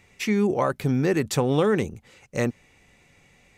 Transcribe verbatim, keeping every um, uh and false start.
You are committed to learning and